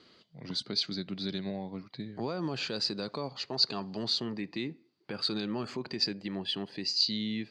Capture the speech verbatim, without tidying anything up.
Je ne sais pas si vous avez d'autres éléments à rajouter. Ouais, moi je suis assez d'accord. Je pense qu'un bon son d'été, personnellement, il faut que tu aies cette dimension festive,